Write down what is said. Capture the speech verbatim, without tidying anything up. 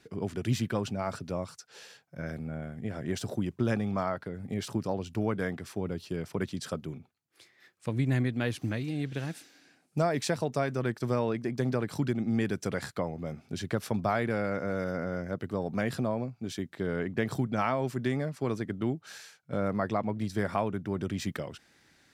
over de risico's nagedacht. En uh, ja, eerst een goede planning maken. Eerst goed alles doordenken voordat je, voordat je iets gaat doen. Van wie neem je het meest mee in je bedrijf? Nou, ik zeg altijd dat ik er wel, ik, ik denk dat ik goed in het midden terechtgekomen ben. Dus ik heb van beide uh, heb ik wel wat meegenomen. Dus ik, uh, ik denk goed na over dingen voordat ik het doe. Uh, maar ik laat me ook niet weerhouden door de risico's.